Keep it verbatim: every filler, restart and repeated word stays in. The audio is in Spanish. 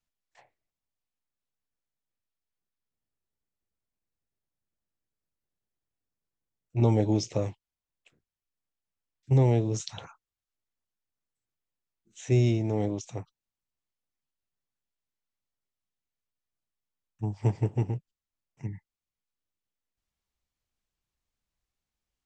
No me gusta, no me gusta. Sí, no me gusta.